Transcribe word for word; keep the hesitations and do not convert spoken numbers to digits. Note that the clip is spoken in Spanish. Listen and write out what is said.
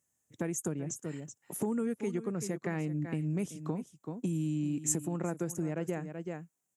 Historias. historias. Fue un novio que yo conocí acá en, en México, en México y, y se fue un rato a estudiar allá. allá